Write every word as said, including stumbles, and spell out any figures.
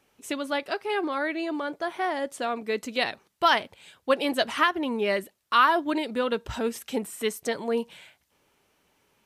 So it was like, okay, I'm already a month ahead, so I'm good to go. But what ends up happening is I wouldn't be able to post consistently